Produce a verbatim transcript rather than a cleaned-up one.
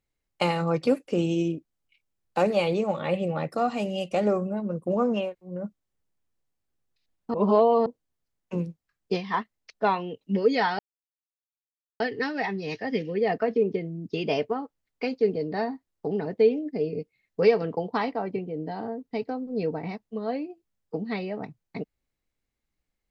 À, hồi trước thì ở nhà với ngoại thì ngoại có hay nghe cải lương á, mình cũng có nghe luôn nữa. Ồ, Ừ. vậy hả? Còn bữa giờ nói về âm nhạc á thì bữa giờ có chương trình Chị Đẹp á, cái chương trình đó cũng nổi tiếng thì bữa giờ mình cũng khoái coi chương trình đó, thấy có nhiều bài hát mới cũng hay á bạn.